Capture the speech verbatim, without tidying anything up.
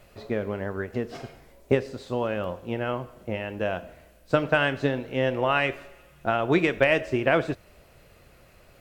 It's good whenever it hits hits the soil, you know. And uh, sometimes in in life uh, we get bad seed. I was just